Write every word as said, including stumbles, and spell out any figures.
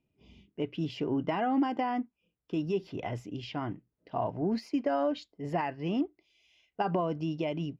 به پیش او در آمدند که یکی از ایشان طاووسی داشت زرین و با دیگری